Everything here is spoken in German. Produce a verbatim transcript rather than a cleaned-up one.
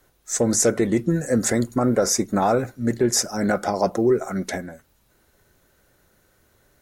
Vom Satelliten empfängt man das Signal mittels einer Parabolantenne.